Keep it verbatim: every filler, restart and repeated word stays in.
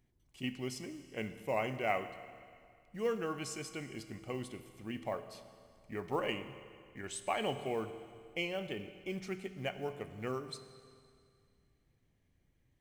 Keep listening and find out. Your nervous system is composed of three parts: your brain, your spinal cord, and an intricate network of nerves